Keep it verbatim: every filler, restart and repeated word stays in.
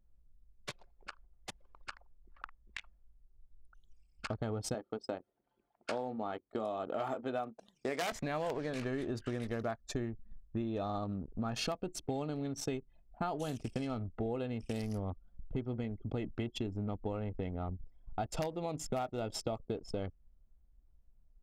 Okay, we're safe, we're safe. Oh my god. Alright, but um, yeah guys, now what we're going to do is we're going to go back to the, um, my shop at spawn, and we're going to see how it went, if anyone bought anything, or people have been complete bitches and not bought anything. Um, I told them on Skype that I've stocked it, so